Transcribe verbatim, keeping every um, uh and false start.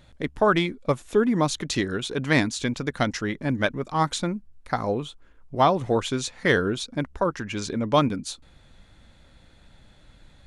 a party of thirty musketeers advanced into the country and met with oxen, cows, wild horses, hares, and partridges in abundance.